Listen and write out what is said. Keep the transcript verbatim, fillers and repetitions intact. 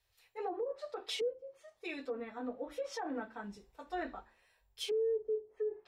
でももうちょっと休日っていうとね、あの、オフィシャルな感じ。例えば、休日